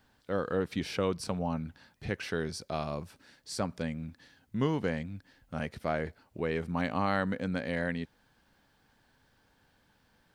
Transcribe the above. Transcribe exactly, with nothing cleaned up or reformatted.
or, or if you showed someone pictures of something moving, like if I wave my arm in the air and you